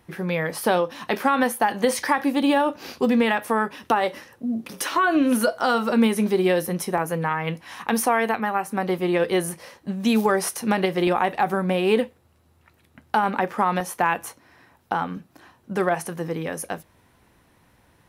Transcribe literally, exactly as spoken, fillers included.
premiere. So I promise that this crappy video will be made up for by tons of amazing videos in two thousand nine. I'm sorry that my last Monday video is the worst Monday video I've ever made. Um, I promise that um, the rest of the videos of